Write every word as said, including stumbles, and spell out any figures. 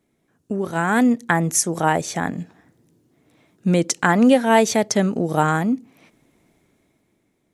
Uran anzureichern. Mit angereichertem Uran